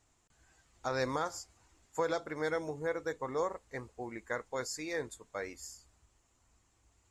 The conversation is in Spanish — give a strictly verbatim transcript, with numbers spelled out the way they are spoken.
Además, fue la primera mujer de color en publicar poesía en su país.